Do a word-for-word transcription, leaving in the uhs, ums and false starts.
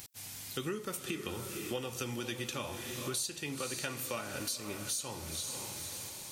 A group of people, one of them with a guitar, was sitting by the campfire and singing songs.